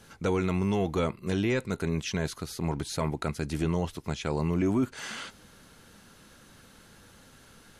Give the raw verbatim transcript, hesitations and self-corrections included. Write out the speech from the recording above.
довольно много лет, начиная, с, может быть, с самого конца девяностых, начала нулевых.